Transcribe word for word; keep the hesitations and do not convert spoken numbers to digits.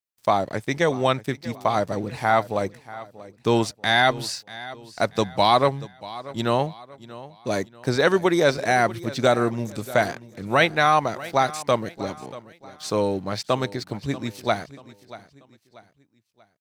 I think at one fifty-five I would have like those abs at the bottom, you know, like because everybody has abs, but you got to remove the fat. And right now I'm at flat stomach level, so my stomach is completely flat.